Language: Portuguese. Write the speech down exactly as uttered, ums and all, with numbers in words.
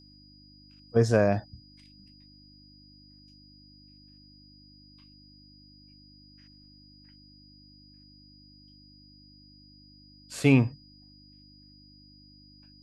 Pois é. Sim.